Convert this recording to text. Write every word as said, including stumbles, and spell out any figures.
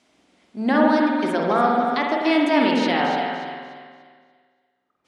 No one is alone at the Pandemic Show.